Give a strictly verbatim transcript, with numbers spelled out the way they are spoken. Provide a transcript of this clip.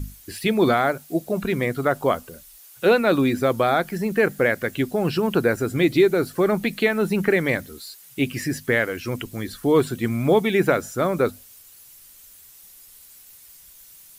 estimular o cumprimento da cota. Ana Luísa Baques interpreta que o conjunto dessas medidas foram pequenos incrementos e que se espera, junto com o esforço de mobilização das